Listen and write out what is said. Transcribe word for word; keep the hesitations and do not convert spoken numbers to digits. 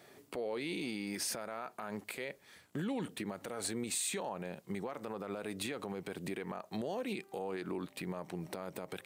Poi sarà anche l'ultima trasmissione, mi guardano dalla regia come per dire ma muori o è l'ultima puntata? Perché